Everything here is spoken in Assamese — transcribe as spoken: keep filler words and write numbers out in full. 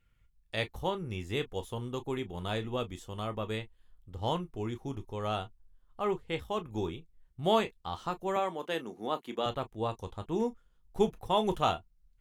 এখন নিজে পচন্দ কৰি বনাই লোৱা বিচনাৰ বাবে ধন পৰিশোধ কৰা আৰু শেষত গৈ মই আশা কৰাৰ মতে নোহোৱা কিবা এটা পোৱা কথাটো খুব খং উঠা।